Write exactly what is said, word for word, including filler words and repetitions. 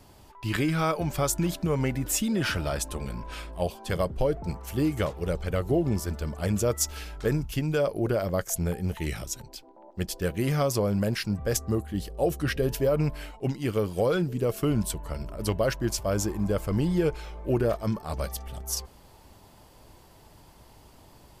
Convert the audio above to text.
Die Reha umfasst nicht nur medizinische Leistungen, auch Therapeuten, Pfleger oder Pädagogen sind im Einsatz, wenn Kinder oder Erwachsene in Reha sind. Mit der Reha sollen Menschen bestmöglich aufgestellt werden, um ihre Rollen wieder füllen zu können, also beispielsweise in der Familie oder am Arbeitsplatz.